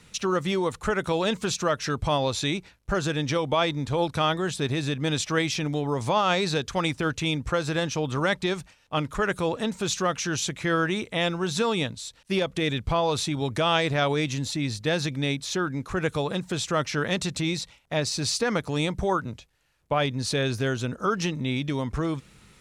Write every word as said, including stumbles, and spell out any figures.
A review of critical infrastructure policy. President Joe Biden told Congress that his administration will revise a twenty thirteen presidential directive on critical infrastructure security and resilience. The updated policy will guide how agencies designate certain critical infrastructure entities as systemically important. Biden says there's an urgent need to improve